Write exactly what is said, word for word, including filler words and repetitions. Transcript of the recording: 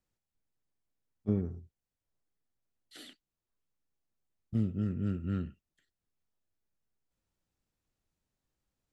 うん。うんうんうんうん。